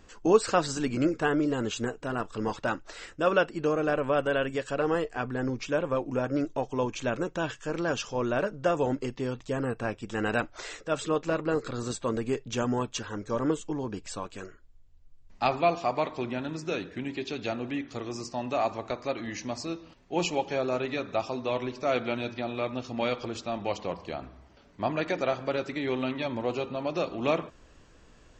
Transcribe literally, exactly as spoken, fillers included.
o'z xavfsizligining ta'minlanishini talab qilmoqda. Davlat idoralari va'dalariga qaramay ayblanuvchilar va ularning oqlovchilarni tahqirlash hollari davom etayotgani ta'kidlanadi. Tafsilotlar bilan Qirg'izistondagi jamoatchi hamkorimiz Ulug'bek Sokin. Avval xabar qilganimizday, kuni kecha Janubiy Qirg'izistonda advokatlar uyushmasi o'sh voqealariga daxldorlikda ayblanayotganlarni himoya qilishdan bosh tortgan. Mamlakat rahbariyatiga yo'llangan murojaatnomada ular